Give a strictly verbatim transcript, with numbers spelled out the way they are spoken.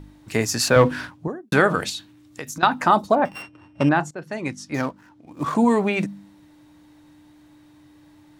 cases. So we're observers. It's not complex. And that's the thing. It's, you know, who are we